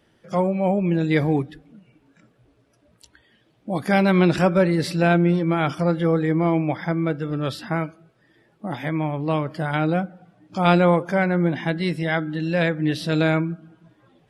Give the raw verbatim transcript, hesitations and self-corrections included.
قومه من اليهود. وكان من خبر إسلامه ما أخرجه الإمام محمد بن إسحاق رحمه الله تعالى قال: وكان من حديث عبد الله بن سلام